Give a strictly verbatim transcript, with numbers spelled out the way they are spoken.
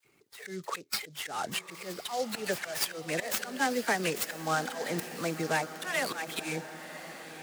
too quick to judge because I'll be the first to admit it. Sometimes if I meet someone, I'll instantly be like, I don't like you.